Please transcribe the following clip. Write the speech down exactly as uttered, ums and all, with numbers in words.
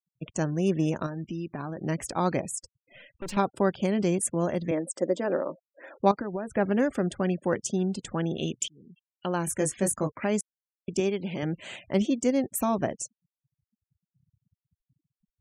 Mike Dunleavy on the ballot next August. The top four candidates will advance to the general. Walker was governor from twenty fourteen to twenty eighteen. Alaska's fiscal crisis predated him, and he didn't solve it.